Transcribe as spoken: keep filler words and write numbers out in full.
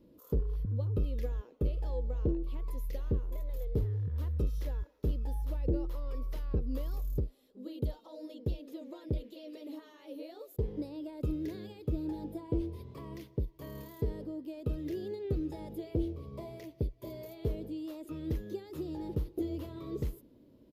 While we rock, they all rock, had to stop, nah, nah, nah, nah. Have to shop, keep the swagger on five mil. We the only gang to run the game in high heels. 내가 집 나갈 때마다 아, 아, 고개 돌리는 남자들 뒤에서 느껴지는 뜨거운